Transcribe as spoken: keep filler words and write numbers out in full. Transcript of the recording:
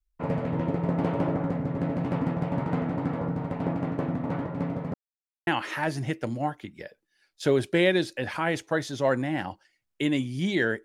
Now hasn't hit the market yet. So as bad as as high as prices are now, in a year,